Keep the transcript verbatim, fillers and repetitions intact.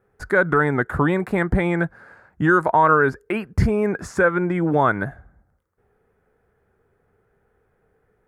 Scud during the Korean campaign. Year of honor is eighteen seventy-one.